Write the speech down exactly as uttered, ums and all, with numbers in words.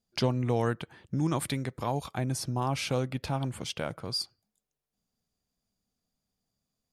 Jon Lord nun auf den Gebrauch eines Marshall-Gitarrenverstärkers.